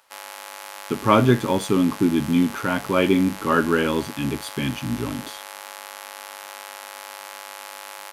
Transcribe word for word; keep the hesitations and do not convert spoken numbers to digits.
The project also included new track lighting, guardrails, and expansion joints.